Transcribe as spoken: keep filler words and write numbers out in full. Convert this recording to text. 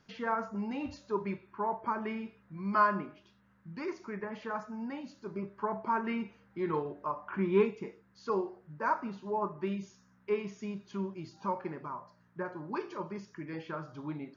credentials needs to be properly managed. These credentials needs to be properly, you know, uh, created. So that is what this A C two is talking about. That which of these credentials do we need?